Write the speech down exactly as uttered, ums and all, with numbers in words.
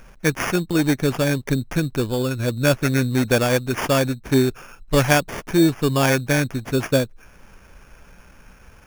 It's simply because I am contemptible and have nothing in me that I have decided to, perhaps too for my advantage, is that